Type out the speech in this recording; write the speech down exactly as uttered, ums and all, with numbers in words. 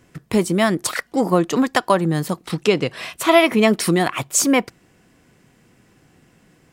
급해지면 자꾸 그걸 쪼물딱거리면서 붓게 돼요. 차라리 그냥 두면 아침에